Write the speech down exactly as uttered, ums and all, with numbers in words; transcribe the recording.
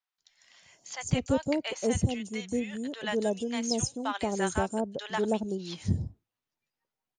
Cette Cette époque époque est est celle du celle du début début de la de la domination domination par par les les Arabes Arabes de de l'Arménie. l'Arménie.